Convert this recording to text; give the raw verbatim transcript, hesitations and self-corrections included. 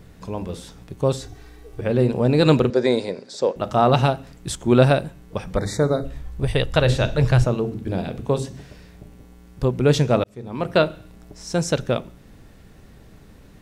Columbus because waxay leeyihiin waa inaga number badan yihiin so dhaqaalaha iskuulaha waxbarashada wixii qarasha dhankaas loo gudbinayaa because population kala fiina marka censorka